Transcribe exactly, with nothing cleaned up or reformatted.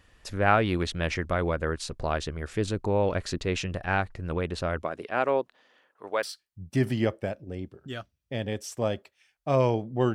Its value is measured by whether it supplies a mere physical excitation to act in the way desired by the adult, or what divvy up that labor. Yeah. And it's like, oh, we're